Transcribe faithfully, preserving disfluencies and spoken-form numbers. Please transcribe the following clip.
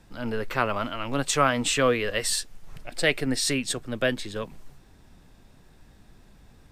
end of the caravan, and I'm going to try and show you this. I've taken the seats up and the benches up.